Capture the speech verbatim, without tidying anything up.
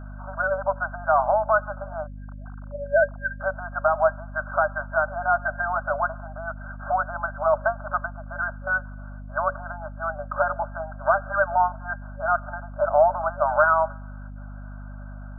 We were able to beat a whole bunch of teenagers. Good news about what Jesus Christ has done in us and through us and what he can do for them as well. Thank you for being generous, church. Your giving is doing incredible things right here in Longview, in our community, and all the way around